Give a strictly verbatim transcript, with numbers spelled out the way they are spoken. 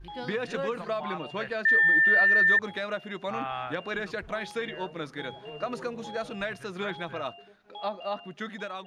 Bia छ बड़ problem so क्या छ तु अगर जोकुन कैमरा फिरु पनुन या पर ट्रंच सारी ओपन कर कम से कम गुस आसन नाइट सज रह नफर अख चौकीदार